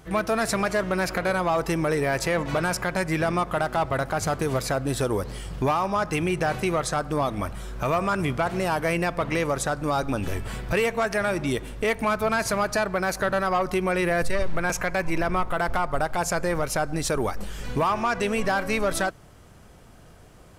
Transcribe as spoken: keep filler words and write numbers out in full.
મહત્વના સમાચાર બનાસકાંઠાના વાવથી મળી રહ્યા છે। બનાસકાંઠા જિલ્લામાં કડાકા ભડાકા સાથે વરસાદની શરૂઆત। વાવમાં ધીમી ધારથી વરસાદનું આગમન। હવામાન વિભાગની આગાહીના પગલે વરસાદનું આગમન થયું। ફરી એકવાર જણાવી દઈએ, એક મહત્વના સમાચાર બનાસકાંઠાના વાવથી મળી રહ્યા છે। બનાસકાંઠા જિલ્લામાં કડાકા ભડાકા સાથે વરસાદની શરૂઆત। વાવમાં ધીમી ધારથી વરસાદ